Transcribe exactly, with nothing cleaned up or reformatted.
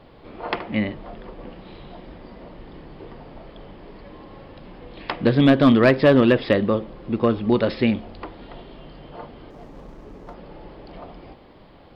in it. Doesn't matter on the right side or left side, but because both are same.